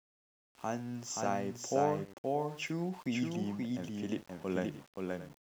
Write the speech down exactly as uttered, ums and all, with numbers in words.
Han Sai Por, Choo Hwee Lim and Philip Hoalim